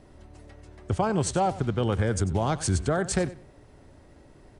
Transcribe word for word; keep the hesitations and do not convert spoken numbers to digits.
The final stop for the billet heads and blocks is Dart's Head.